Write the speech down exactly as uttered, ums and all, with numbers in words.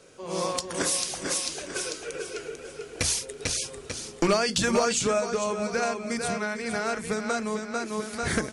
اونایی که با شهدا بودن میتونن این حرف منو منو